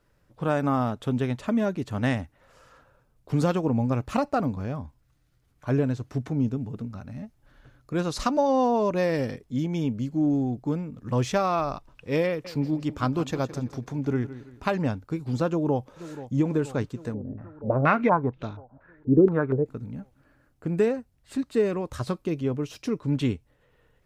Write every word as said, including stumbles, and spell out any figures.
우크라이나 전쟁에 참여하기 전에 군사적으로 뭔가를 팔았다는 거예요. 관련해서 부품이든 뭐든 간에. 그래서 삼월에 이미 미국은 러시아에 중국이 반도체 같은 부품들을 팔면 그게 군사적으로 이용될 수가 있기 때문에 망하게 하겠다. 이런 이야기를 했거든요. 근데 실제로 다섯 개 기업을 수출 금지